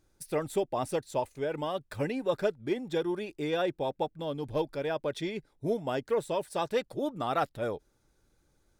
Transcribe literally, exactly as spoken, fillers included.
ત્રણસો પાંસઠ સોફ્ટવેરમાં ઘણી વખત બિનજરૂરી એ.આઈ. પોપઅપનો અનુભવ કર્યા પછી હું માઈક્રોસોફ્ટ સાથે ખૂબ નારાજ થયો.